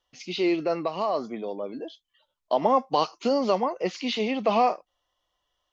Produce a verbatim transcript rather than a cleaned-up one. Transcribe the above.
Eskişehir'den daha az bile olabilir. Ama baktığın zaman Eskişehir daha